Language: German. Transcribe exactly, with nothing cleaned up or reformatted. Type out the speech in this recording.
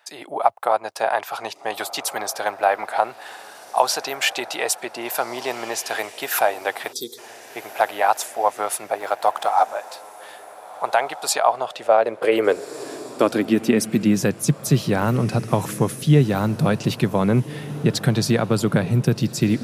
E U-Abgeordnete einfach nicht mehr Justizministerin bleiben kann. Außerdem steht die S P D-Familienministerin Giffey in der Kritik wegen Plagiatsvorwürfen bei ihrer Doktorarbeit. Und dann gibt es ja auch noch die Wahl in Bremen. Dort regiert die S P D seit siebzig Jahren und hat auch vor vier Jahren deutlich gewonnen. Jetzt könnte sie aber sogar hinter die C D U